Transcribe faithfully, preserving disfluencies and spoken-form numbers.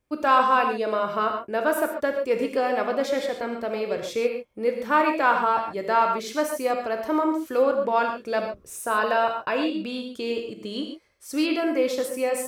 भूताः नियमाः नवसप्तत्यधिक नवदशशतं तमे वर्षे निर्धारिताः यदा विश्वस्य प्रथमं फ्लोरबॉल क्लब साला ऐ बी के इति स्वीडन् देशस्य